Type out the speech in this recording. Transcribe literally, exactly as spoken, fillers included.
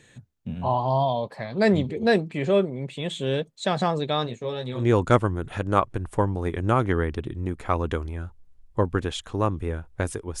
嗯 哦，OK，那你嗯。那你比如说你们平时像上次刚刚你说的，你有 Colonial government had not been formally inaugurated in New Caledonia, or British Columbia, as it was